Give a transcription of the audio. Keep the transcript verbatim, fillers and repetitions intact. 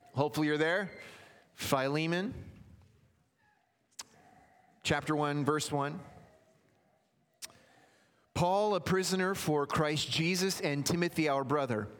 Hopefully you're there. Philemon, chapter one, verse one. Paul, a prisoner for Christ Jesus, and Timothy, our brother,